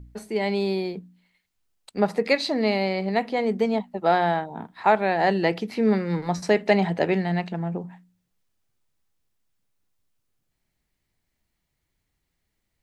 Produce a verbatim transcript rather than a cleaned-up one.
بس يعني ما افتكرش ان هناك يعني الدنيا هتبقى حر اقل. اكيد في م- مصايب تانية هتقابلنا هناك لما نروح.